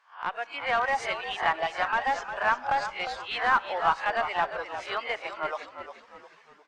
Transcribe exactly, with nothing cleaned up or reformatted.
A partir de ahora se limitan las llamadas rampas de subida o bajada de la producción de tecnología.